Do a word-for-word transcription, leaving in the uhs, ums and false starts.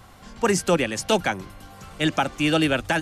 Por historia les tocan el Partido Libertad